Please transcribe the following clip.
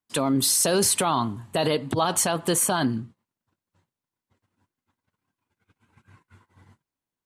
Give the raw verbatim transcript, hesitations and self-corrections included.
storm so strong that it blots out the sun.